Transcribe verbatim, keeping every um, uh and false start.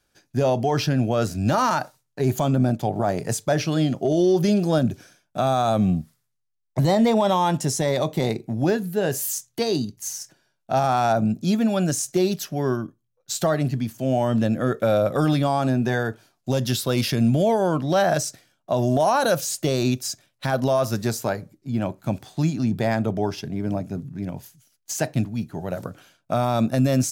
the abortion was not a fundamental right, especially in Old England. Um, then they went on to say, okay, with the states, um, even when the states were starting to be formed and uh, early on in their legislation, more or less, a lot of states had laws that just like, you know, completely banned abortion, even like the, you know, second week or whatever. Um, and then